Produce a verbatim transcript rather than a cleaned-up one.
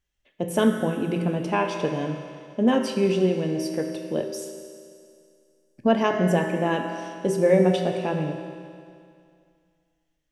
At some point, you become attached to them, and that's usually when the script flips. What happens after that is very much like having